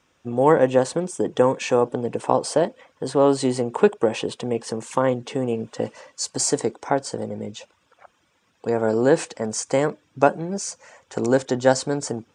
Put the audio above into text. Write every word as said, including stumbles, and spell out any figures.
more adjustments that don't show up in the default set, as well as using quick brushes to make some fine-tuning to specific parts of an image. We have our lift and stamp buttons to lift adjustments and